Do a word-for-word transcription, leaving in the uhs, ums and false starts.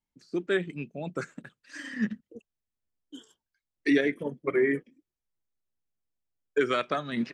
super em conta. E aí comprei. Exatamente.